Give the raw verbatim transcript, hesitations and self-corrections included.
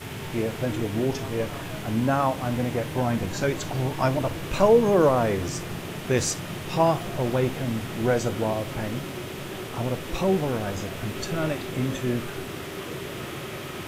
here, plenty of water here, and now I'm going to get grinding. So it's, I want to pulverize this half-awakened reservoir of pain. I want to pulverize it and turn it into